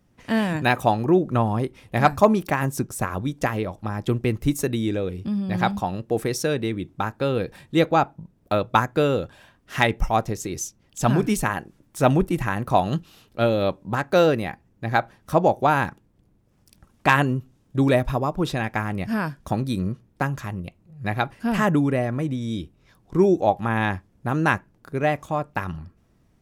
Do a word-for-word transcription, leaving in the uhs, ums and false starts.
นะของลูกน้อยนะครับเขามีการศึกษาวิจัยออกมาจนเป็นทฤษฎีเลยนะครับของ Professor David Barker เรียกว่าเอ่อ Barker Hypothesis สมมุติฐานสมมุติฐานของเอ่อ Barker เนี่ยนะครับเขาบอกว่าการดูแลภาวะโภชนาการเนี่ยของหญิงตั้งครรภ์เนี่ยนะครับถ้าดูแลไม่ดีลูกออกมาน้ำหนักแรกคลอดต่